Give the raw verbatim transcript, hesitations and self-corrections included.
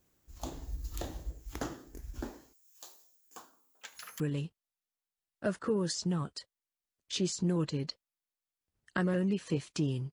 Really? Of course not. She snorted. I'm only fifteen.